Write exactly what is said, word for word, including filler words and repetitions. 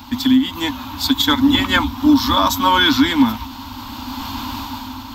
телевидения с очернением ужасного режима.